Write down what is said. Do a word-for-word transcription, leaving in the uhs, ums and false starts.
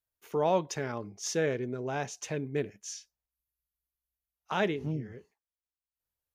Frogtown said in the last ten minutes. I didn't hmm. hear it.